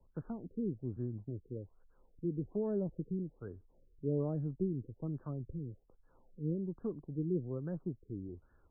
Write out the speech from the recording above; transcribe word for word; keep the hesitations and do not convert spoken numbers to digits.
The fact is, resumed Nicholas, that before I left the country, where I have been for some time past, I undertook to deliver a message to you,